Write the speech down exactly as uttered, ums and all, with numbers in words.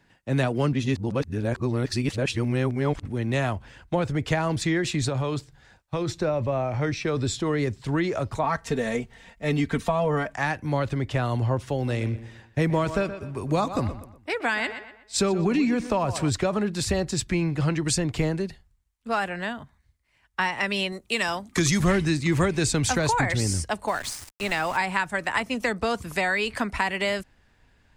And that one did win now. Martha MacCallum's here. She's the host host of uh, her show, The Story, at three o'clock today. And you could follow her at Martha MacCallum, her full name. Hey, Martha, hey, Martha welcome. welcome. Hey, Brian. So, so what are your thoughts? thoughts? Was Governor DeSantis being one hundred percent candid? Well, I don't know. I, I mean, you know. Because you've heard this, you've heard there's some stress course, between them. Of course. You know, I have heard that. I think they're both very competitive.